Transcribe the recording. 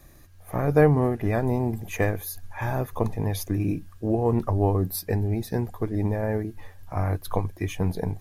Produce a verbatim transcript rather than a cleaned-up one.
Furthermore, Liaoning chefs have continuously won awards in recent culinary arts competitions in Taiwan.